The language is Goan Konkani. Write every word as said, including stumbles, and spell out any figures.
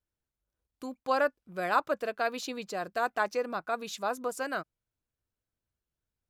तूं परत वेळापत्रकाविशीं विचारता ताचेर म्हाका विश्वास बसना.